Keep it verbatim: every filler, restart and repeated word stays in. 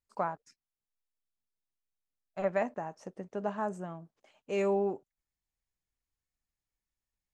Quatro. É verdade, você tem toda a razão. Eu